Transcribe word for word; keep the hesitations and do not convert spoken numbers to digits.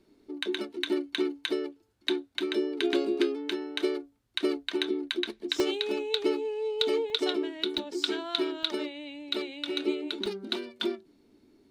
Seeds are made for sowing.